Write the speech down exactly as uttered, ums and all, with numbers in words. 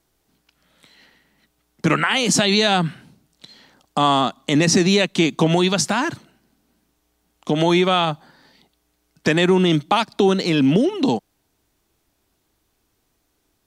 Pero nadie sabía uh, en ese día que cómo iba a estar, cómo iba a tener un impacto en el mundo.